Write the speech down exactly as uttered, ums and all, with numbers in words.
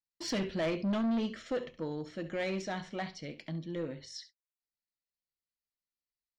He also played non-league football for Grays Athletic and Lewes.